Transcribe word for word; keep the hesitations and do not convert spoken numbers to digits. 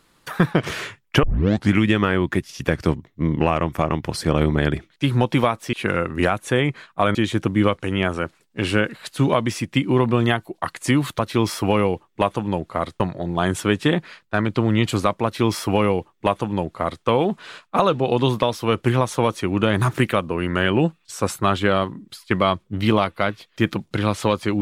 Čo tí ľudia majú, keď ti takto lárom fárom posielajú maily? Tých motivácií viacej, ale tiež to býva peniaze. Že chcú, aby si ty urobil nejakú akciu, vplatil svojou platovnou kartou online svete, dajme tomu niečo zaplatil svojou platovnou kartou, alebo odozdal svoje prihlasovacie údaje napríklad do e-mailu, sa snažia z teba vylákať tieto prihlasovacie údaje